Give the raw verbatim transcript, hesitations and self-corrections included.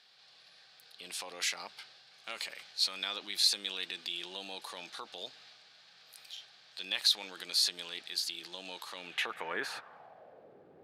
in Photoshop. Okay, so now that we've simulated the Lomochrome purple, the next one we're going to simulate is the Lomochrome turquoise.